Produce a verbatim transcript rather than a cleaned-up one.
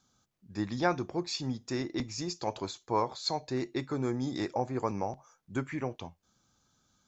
Des liens de proximité existent entre sport, santé, économie et environnement depuis longtemps.